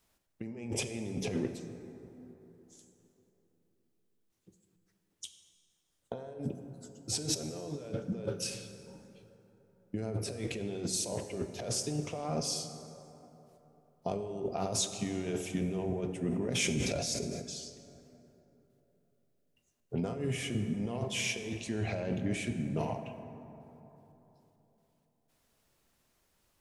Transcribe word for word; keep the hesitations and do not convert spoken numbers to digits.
We maintain integrity. And since I know that, that you have taken a software testing class, I will ask you if you know what regression testing is. And now you should not shake your head, you should nod.